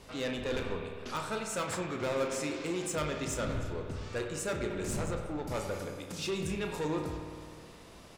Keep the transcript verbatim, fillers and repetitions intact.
იანი ტელეფონი, ახალი Samsung Galaxy A thirteen-ის სანაცვლოდ და ისარგებლე საზაფხულო ფასდაკლებით. შეიძინე მხოლოდ